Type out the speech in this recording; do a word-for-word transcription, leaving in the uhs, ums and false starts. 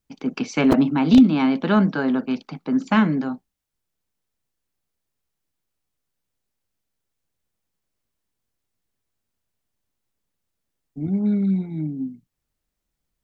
este, que sea la misma línea de pronto de lo que estés pensando. Mm.